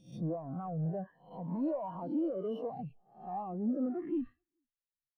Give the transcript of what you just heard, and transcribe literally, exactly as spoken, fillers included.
希望。那我们的好朋友、好听友都说，哎，曹老师你怎么都可以